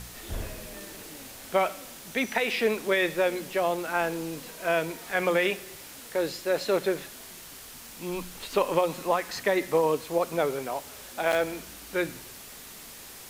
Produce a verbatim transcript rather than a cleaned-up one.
But be patient with um, John and um, Emily, because they're sort of sort of on like skateboards. What? No, they're not. Um, the